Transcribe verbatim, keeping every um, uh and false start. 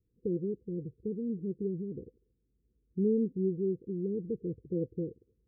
Favorites are discovering healthier habits. Moms users love the flexible approach.